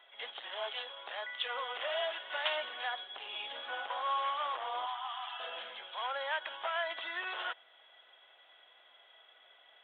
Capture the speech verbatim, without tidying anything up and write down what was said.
to tell you that you're everything I need and more. If only I could find you.